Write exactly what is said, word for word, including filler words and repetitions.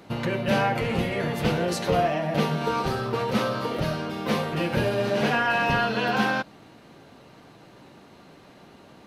Come down here in first class.